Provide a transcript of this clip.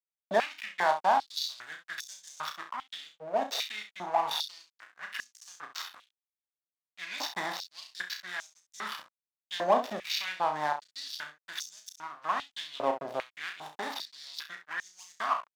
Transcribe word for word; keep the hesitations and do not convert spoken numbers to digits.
What you got that decided is that you ask the okay, what state you want to start with. In this case, it's the application. And once you decide on the application, it's the right thing that opens up here is basically asking where you want to go.